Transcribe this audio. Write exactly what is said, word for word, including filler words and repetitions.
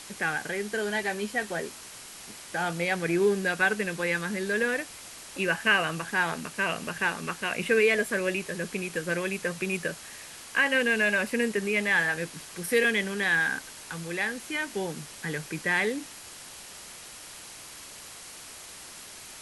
estaba dentro de una camilla, cual estaba media moribunda aparte, no podía más del dolor, y bajaban, bajaban, bajaban, bajaban, bajaban, y yo veía los arbolitos, los pinitos, arbolitos, pinitos. Ah, no, no, no, no, yo no entendía nada, me pusieron en una ambulancia, pum, al hospital.